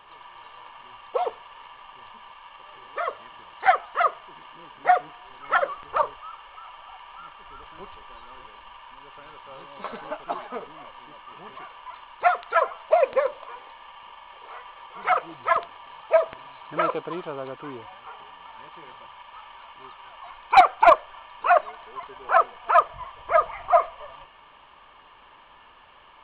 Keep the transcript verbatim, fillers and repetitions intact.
Nemojte pričati da ga tu je.